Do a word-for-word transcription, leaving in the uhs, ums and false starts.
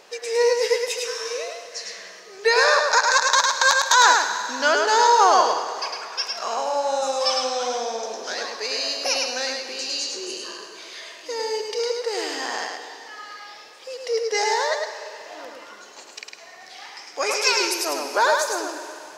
No, no. Oh, my baby, my baby. He did that. He did that. Why is he so rough?